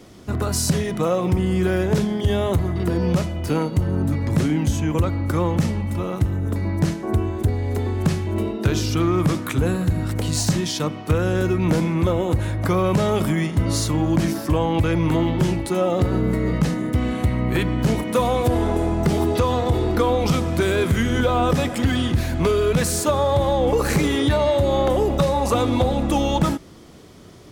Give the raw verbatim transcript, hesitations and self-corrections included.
Passer parmi les miens les matins de brume sur la campagne, tes cheveux clairs qui s'échappaient de mes mains comme un ruisseau du flanc des montagnes. Et pourtant, pourtant, quand je t'ai vu avec lui, me laissant riant dans un manteau